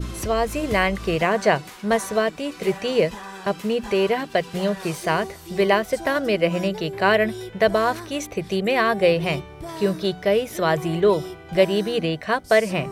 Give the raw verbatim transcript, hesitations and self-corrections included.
Swaziland के राजा, Mswati तृतीय, अपनी तेरह पत्नियों के साथ विलासिता में रहने के कारण दबाव की स्थिति में आ गए हैं, क्योंकि कई स्वाज़ी लोग गरीबी रेखा पर हैं।